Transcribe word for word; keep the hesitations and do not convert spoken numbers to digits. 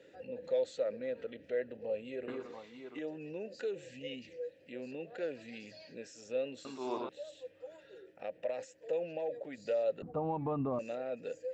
no calçamento ali perto do banheiro. Eu nunca vi, eu nunca vi nesses anos todos a praça tão mal cuidada, tão abandonada.